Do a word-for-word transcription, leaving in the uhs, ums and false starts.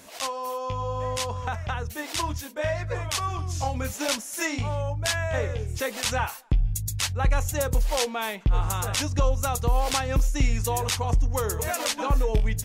Oh, it's Big Moochie, baby. Big Mooch. On his M C. Oh, man. Hey, check this out. Like I said before, man, uh-huh. This goes out to all my M Cs all across the world. Y'all know what we do.